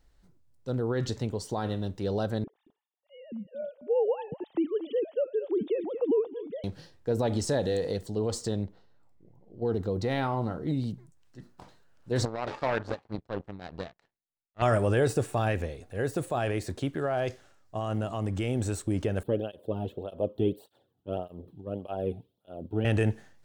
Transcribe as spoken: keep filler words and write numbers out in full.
Thunder Ridge, I think, will slide in at the eleven. Because like you said, if Lewiston were to go down, or there's a lot of cards that can be played from that deck. All right, well, there's the five A. There's the five A, so keep your eye on, on the games this weekend. The Friday Night Flash will have updates um, run by uh, Brandon.